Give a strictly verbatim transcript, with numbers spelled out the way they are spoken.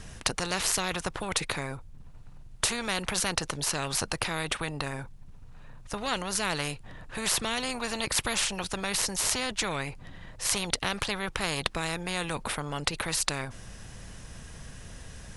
At the left side of the portico, two men presented themselves at the carriage window. The one was Ali, who, smiling with an expression of the most sincere joy, seemed amply repaid by a mere look from Monte Cristo.